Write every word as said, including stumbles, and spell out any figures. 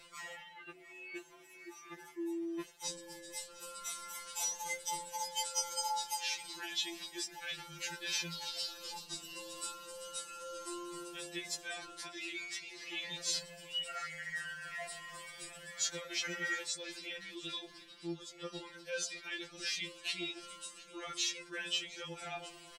Sheep ranching is kind of a tradition that dates back to the eighteen eighties. Scottish immigrants like Andy Little, who was known as the Idaho Sheep King, brought sheep ranching know-how